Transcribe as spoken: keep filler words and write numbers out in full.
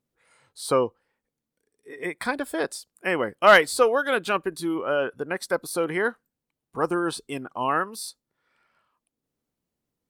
So it, it kind of fits. Anyway, all right, so we're going to jump into uh, the next episode here, Brothers in Arms.